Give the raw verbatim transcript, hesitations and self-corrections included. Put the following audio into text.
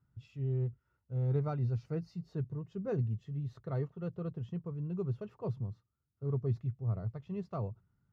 rywali ze Szwecji, Cypru czy Belgii, czyli z krajów, które teoretycznie powinny go wysłać w kosmos w europejskich pucharach. Tak się nie stało.